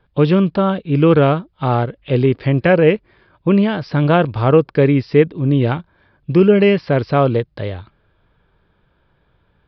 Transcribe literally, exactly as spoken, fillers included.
ᱚᱡᱚᱱᱛᱟ, ᱤᱞᱳᱨᱟ ᱟᱨ ᱮᱞᱤᱯᱷᱮᱱᱴᱟ ᱨᱮ ᱩᱱᱤᱭᱟᱜ ᱥᱟᱸᱜᱷᱟᱨ ᱵᱷᱟᱨᱚᱛ ᱠᱟᱹᱨᱤ ᱥᱮᱫ ᱩᱱᱤᱭᱟᱜ ᱫᱩᱞᱟᱹᱲᱮ ᱥᱟᱨᱥᱟᱣ ᱞᱮᱫ ᱛᱟᱭᱟ ᱾